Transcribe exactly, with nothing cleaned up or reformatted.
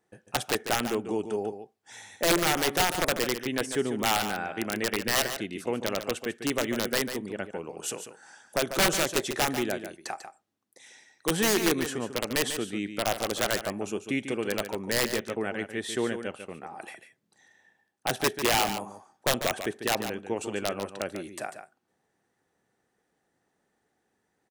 aspettando Godot. È una metafora dell'inclinazione umana, rimanere inerti di fronte alla prospettiva di un evento miracoloso, qualcosa che ci cambi la vita. Così io mi sono permesso di parafrasare il famoso titolo della commedia per una riflessione personale. Aspettiamo, quanto aspettiamo nel corso della nostra vita.